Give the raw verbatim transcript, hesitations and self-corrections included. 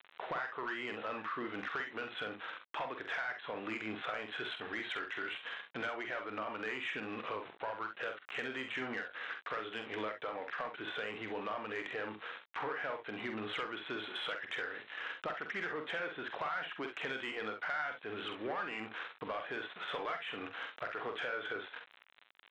quackery and unproven treatments and public attacks on leading scientists and researchers. And now we have the nomination of Robert F. Kennedy Junior President-elect Donald Trump is saying he will nominate him for Health and Human Services Secretary. Doctor Peter Hotez has clashed with Kennedy in the past and is warning about his selection. Doctor Hotez has